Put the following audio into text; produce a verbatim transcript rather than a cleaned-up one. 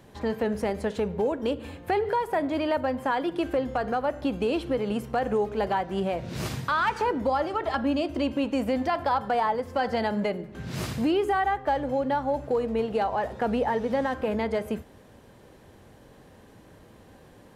National film censorship board ने फिल्मकार संजय लीला बंसाली की फिल्म पद्मावत की देश में रिलीज पर रोक लगा दी है। आज है बॉलीवुड अभिनेत्री प्रीति जिंटा का बयालीसवां जन्मदिन। वीर ज़ारा, कल हो ना हो, कोई मिल गया और कभी अलविदा ना कहना जैसी